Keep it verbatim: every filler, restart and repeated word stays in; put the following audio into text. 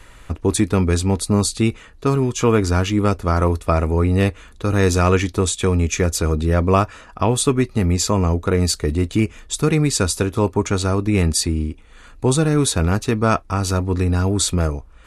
Nad pocitom bezmocnosti, ktorú človek zažíva tvárou tvár vojne, ktorá je záležitosťou ničiaceho diabla, a osobitne myslel na ukrajinské deti, s ktorými sa stretol počas audiencií. Pozerajú sa na teba a zabudli na úsmev.